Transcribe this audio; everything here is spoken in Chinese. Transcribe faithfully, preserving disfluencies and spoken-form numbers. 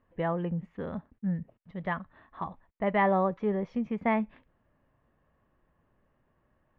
不要吝啬。嗯，就这样，好，拜拜咯，记得星期三